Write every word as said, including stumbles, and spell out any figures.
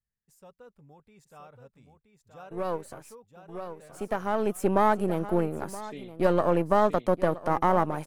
Rosas. Sitä hallitsi maaginen kuningas, jolla oli valta toteuttaa alamaista